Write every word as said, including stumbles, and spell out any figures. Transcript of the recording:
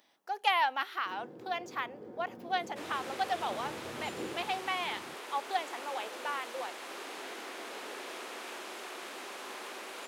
ก็แกมาหาเพื่อนฉันว่าเพื่อนฉันทำแล้วก็จะบอกว่าแบบไม่ให้แม่เอาเพื่อนฉันมาไว้ที่บ้านด้วย